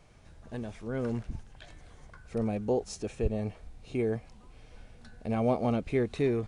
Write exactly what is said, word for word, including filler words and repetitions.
enough room for my bolts to fit in here. And I want one up here too.